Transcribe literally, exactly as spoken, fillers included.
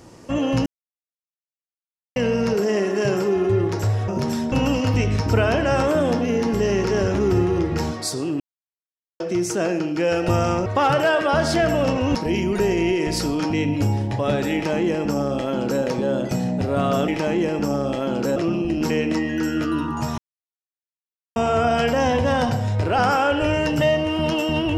సంగమా పరవశము ప్రియుడేసునిన్ పరిణయమాడగా రాణయమాడుండెన్ ఆడగా రానుండెన్